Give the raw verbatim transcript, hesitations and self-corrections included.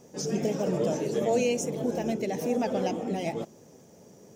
Y tres dormitorios. Hoy es justamente la firma con la, la